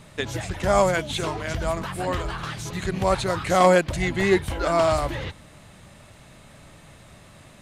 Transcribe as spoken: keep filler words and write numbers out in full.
It's the Cowhead Show, man, down in Florida. You can watch on Cowhead T V. Um,